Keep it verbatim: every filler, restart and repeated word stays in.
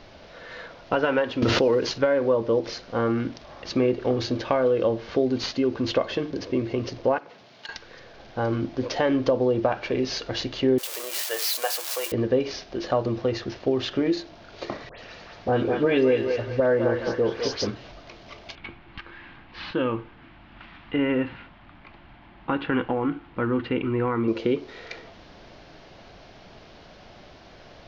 As I mentioned before, it's very well built. Um, it's made almost entirely of folded steel construction that's been painted black. Um, the ten double A batteries are secured beneath this metal plate in the base that's held in place with four screws. And it really is a very nice built system. So, if I turn it on by rotating the Arm key,